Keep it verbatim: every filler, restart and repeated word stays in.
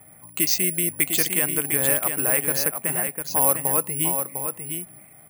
किसी भी पिक्चर के अंदर जो है अप्लाई कर सकते हैं और बहुत ही और बहुत ही